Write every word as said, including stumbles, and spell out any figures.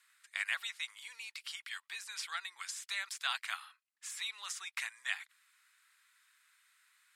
and everything you need to keep your business running with Stamps dot com. Seamlessly connect.